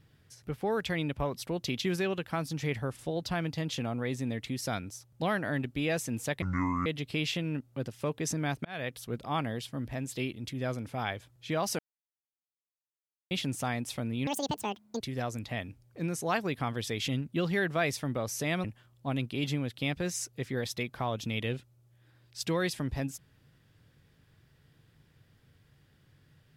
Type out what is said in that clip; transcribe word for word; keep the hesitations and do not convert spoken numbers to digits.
Before returning to public school teach, she was able to concentrate her full-time attention on raising their two sons. Lauren earned a B S in secondary education with a focus in mathematics with honors from Penn State in two thousand five. She also earned science from the University of Pittsburgh in two thousand ten. In this lively conversation, you'll hear advice from both Sam on engaging with campus if you're a state college native, stories from Penn State,